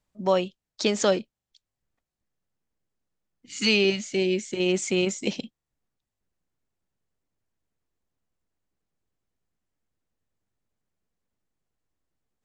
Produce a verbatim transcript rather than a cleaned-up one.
Voy. ¿Quién soy? Sí, sí, sí, sí, sí.